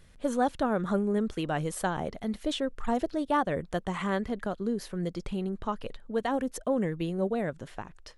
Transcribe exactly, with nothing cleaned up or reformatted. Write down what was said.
His left arm hung limply by his side, and Fisher privately gathered that the hand had got loose from the detaining pocket without its owner being aware of the fact.